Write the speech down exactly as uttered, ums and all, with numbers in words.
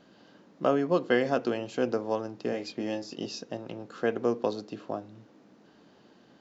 but we work very hard to ensure the volunteer experience is an incredible positive one